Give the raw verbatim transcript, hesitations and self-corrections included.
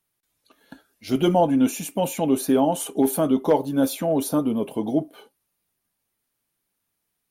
Je demande une suspension de séance aux fins de coordination au sein de notre groupe.